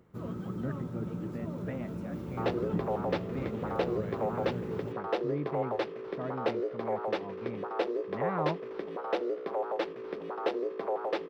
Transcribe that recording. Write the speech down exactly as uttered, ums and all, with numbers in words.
Nurse goes to the bed fast. Three big starting dates coming up in all games. Now,